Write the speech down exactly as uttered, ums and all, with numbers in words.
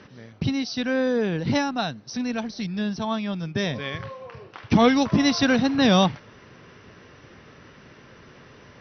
네. 피니쉬를 해야만 승리를 할 수 있는 상황이었는데 네. 결국 피니쉬를 했네요.